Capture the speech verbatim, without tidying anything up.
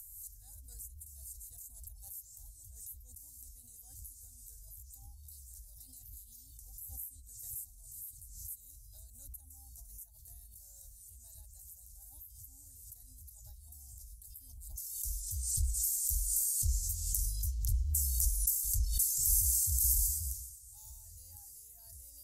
C'est une association internationale euh, qui regroupe des bénévoles qui donnent de leur temps et de leur énergie au profit de personnes en difficulté, euh, notamment dans les Ardennes, euh, les malades d'Alzheimer, pour lesquels nous travaillons euh, depuis onze ans.